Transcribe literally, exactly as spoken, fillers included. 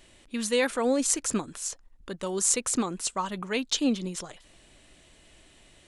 He was there for only six months, but those six months wrought a great change in his life.